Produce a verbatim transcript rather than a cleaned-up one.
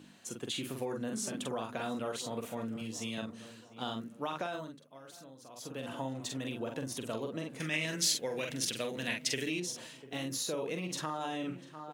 that the Chief of Ordnance sent to Rock Island Arsenal to form the museum. Um, Rock Island Arsenal has also been home to many weapons development commands or weapons development activities. And so anytime